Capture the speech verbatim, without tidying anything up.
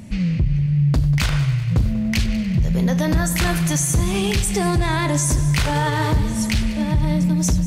There'll be nothing else left to say. Still not a surprise. Surprise, no surprise.